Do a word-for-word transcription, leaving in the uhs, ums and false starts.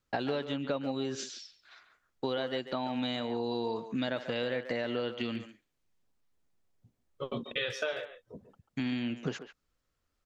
अल्लू अर्जुन का मूवीज पूरा देखता हूँ मैं, वो मेरा फेवरेट है अल्लू अर्जुन। ओके, ऐसा है। हम्म पुष्प